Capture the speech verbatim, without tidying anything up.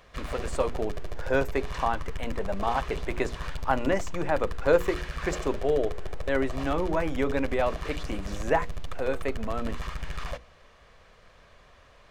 for the so-called perfect time to enter the market, because unless you have a perfect crystal ball, there is no way you're going to be able to pick the exact perfect moment